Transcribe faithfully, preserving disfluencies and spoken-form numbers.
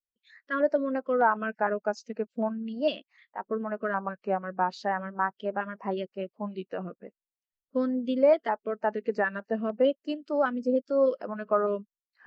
তাহলে তো মনে করো আমার কারো কাছ থেকে ফোন নিয়ে তারপর মনে করো আমাকে আমার বাসায় আমার মাকে বা আমার ভাইয়াকে ফোন দিতে হবে। ফোন দিলে তারপর তাদেরকে জানাতে হবে। কিন্তু আমি যেহেতু মনে করো